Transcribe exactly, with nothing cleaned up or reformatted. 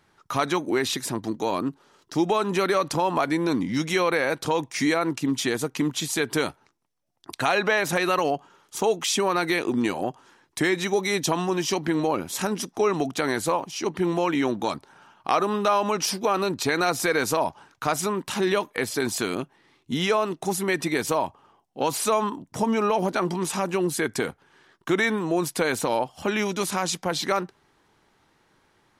가족 외식 상품권, 두 번 절여 더 맛있는 육 개월에 더 귀한 김치에서 김치 세트, 갈배 사이다로 속 시원하게 음료, 돼지고기 전문 쇼핑몰 산수골 목장에서 쇼핑몰 이용권, 아름다움을 추구하는 제나셀에서 가슴 탄력 에센스, 이연 코스메틱에서 어썸 포뮬러 화장품 사 종 세트, 그린 몬스터에서 헐리우드 사십팔 시간